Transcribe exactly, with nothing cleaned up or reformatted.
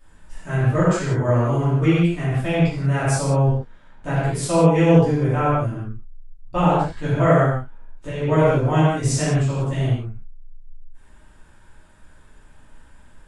and virtue were alone weak and faint in that soul that could so ill do without them. But, to her, they were the one essential thing.